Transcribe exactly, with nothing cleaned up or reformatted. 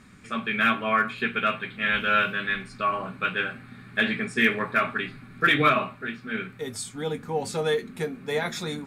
something that large, ship it up to Canada, and then install it. But uh, as you can see, it worked out pretty pretty well, pretty smooth. It's really cool. So they can they actually